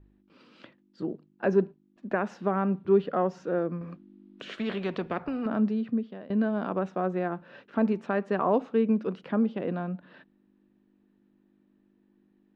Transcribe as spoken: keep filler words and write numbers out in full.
So, also das waren durchaus ähm, schwierige Debatten, an die ich mich erinnere, aber es war sehr, ich fand die Zeit sehr aufregend und ich kann mich erinnern,